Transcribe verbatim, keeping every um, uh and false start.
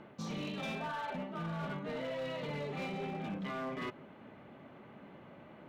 She don't like my baby.